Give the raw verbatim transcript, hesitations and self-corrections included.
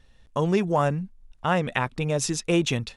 Only one. I'm acting as his agent.